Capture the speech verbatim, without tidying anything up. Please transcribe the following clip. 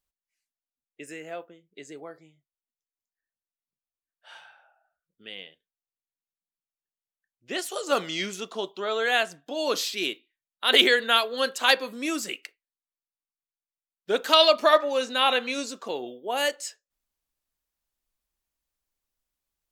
Is it helping? Is it working? Man. This was a musical thriller. That's bullshit. I didn't hear not one type of music. The Color Purple is not a musical. What?